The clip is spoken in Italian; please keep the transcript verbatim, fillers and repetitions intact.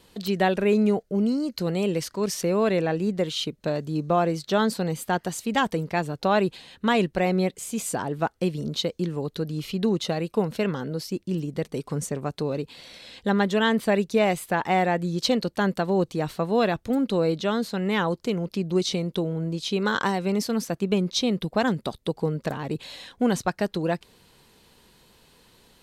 Oggi dal Regno Unito, nelle scorse ore la leadership di Boris Johnson è stata sfidata in casa Tory, ma il premier si salva e vince il voto di fiducia, riconfermandosi il leader dei conservatori. La maggioranza richiesta era di centottanta voti a favore, appunto, e Johnson ne ha ottenuti duecentoundici, ma eh, ve ne sono stati ben centoquarantotto contrari. Una spaccatura